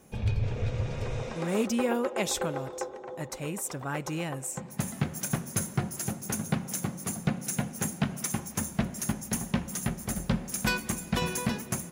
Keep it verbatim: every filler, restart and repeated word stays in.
Radio Eshkolot, a taste of ideas.